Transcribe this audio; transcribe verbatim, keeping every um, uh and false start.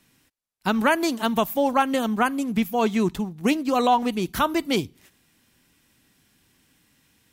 I'm running. I'm a forerunner. I'm running before you to bring you along with me. Come with me.